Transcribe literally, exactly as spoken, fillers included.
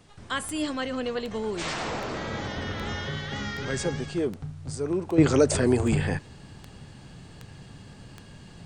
आज से हमारी होने वाली बहू हुई। भाई साहब देखिए, जरूर कोई गलत फहमी हुई है।